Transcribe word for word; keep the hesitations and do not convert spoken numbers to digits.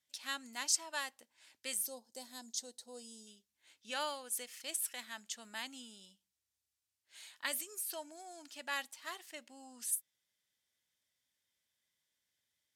کم نشود به زهد همچو تویی، یا ز فسق همچو منی. از این سموم که بر طرف بوست